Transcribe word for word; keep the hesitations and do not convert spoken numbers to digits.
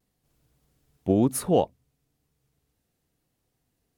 不错。